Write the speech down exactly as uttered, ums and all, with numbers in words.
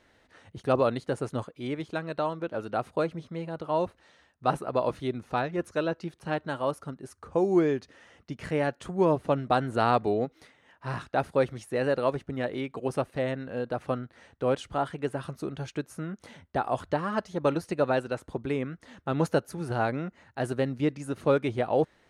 Ich glaube auch nicht, dass das noch ewig lange dauern wird, also da freue ich mich mega drauf. Was aber auf jeden Fall jetzt relativ zeitnah rauskommt, ist Cold, die Kreatur von Banzabo. Ach, da freue ich mich sehr, sehr drauf. Ich bin ja eh großer Fan äh, davon, deutschsprachige Sachen zu unterstützen. Da, auch da hatte ich aber lustigerweise das Problem, man muss dazu sagen, also wenn wir diese Folge hier auf